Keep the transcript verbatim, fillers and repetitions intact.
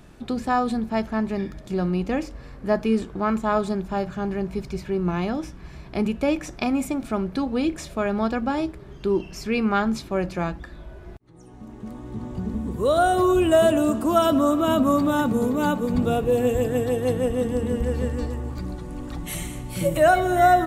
two thousand five hundred kilometers, that is one thousand five hundred fifty-three miles, and it takes anything from two weeks for a motorbike to three months for a truck.